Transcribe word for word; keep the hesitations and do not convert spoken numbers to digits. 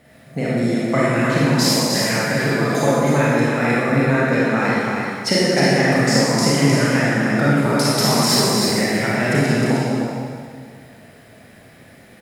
เนี่ยมีปริมาณที่เหมาะสมนะครับก็คือว่าคนไม่มากเกินไปรถไม่มากเกินไปเช่นการการขนส่งของเส้นทางนั้นมันก็มีความซับซ้อนสูงอย่างนี้ครับและจริงๆผม